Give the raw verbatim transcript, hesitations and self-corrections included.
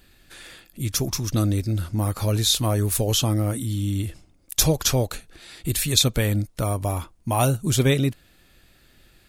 i to tusind nitten. Mark Hollis var jo forsanger i Talk Talk, et firser-band, der var meget usædvanligt.